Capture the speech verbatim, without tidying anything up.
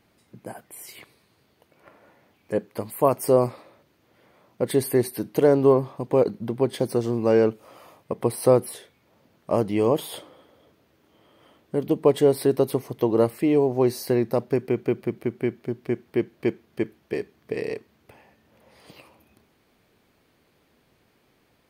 Dați. Drept în față. Acesta este trendul. Apoi, după ce ați ajuns la el, apăsați Adios. Iar după aceea selectați o fotografie, o voi selecta pe pe pe pe pe pe pe pe pe pe pe pe pe.